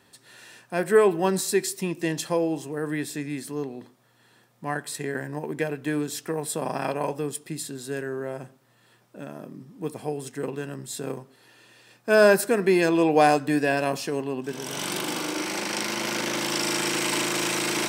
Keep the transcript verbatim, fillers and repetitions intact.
I've drilled one sixteenth inch holes wherever you see these little marks here, and what we got to do is scroll saw out all those pieces that are uh, um, with the holes drilled in them. So uh, it's going to be a little while to do that. I'll show a little bit of that.